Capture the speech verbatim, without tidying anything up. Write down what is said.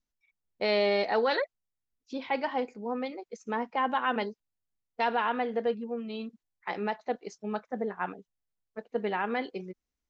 آه، اولا في حاجه هيطلبوها منك اسمها كعب عمل. كعب عمل ده بجيبه منين؟ ع- مكتب اسمه مكتب العمل. مكتب العمل اللي